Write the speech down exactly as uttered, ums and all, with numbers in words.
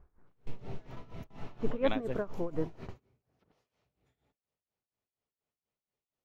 Секретные проходы.